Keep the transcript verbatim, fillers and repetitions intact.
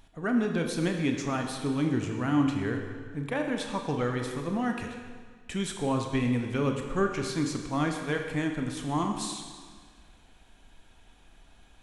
A remnant of some Indian tribes still lingers around here and gathers huckleberries for the market. Two squaws being in the village purchasing supplies for their camp in the swamps.